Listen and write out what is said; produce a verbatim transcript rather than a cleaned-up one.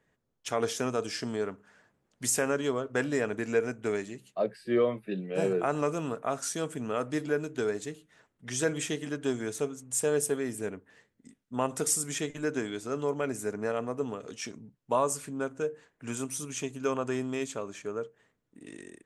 Çalıştığını da düşünmüyorum. Bir senaryo var. Belli yani birilerini dövecek. Aksiyon filmi, He, evet. anladın mı? Aksiyon filmi var. Birilerini dövecek. Güzel bir şekilde dövüyorsa seve seve izlerim. Mantıksız bir şekilde dövüyorsa da normal izlerim. Yani anladın mı? Çünkü bazı filmlerde lüzumsuz bir şekilde ona değinmeye çalışıyorlar.